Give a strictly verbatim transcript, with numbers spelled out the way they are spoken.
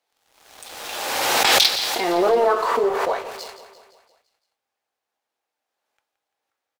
And a little more cool white.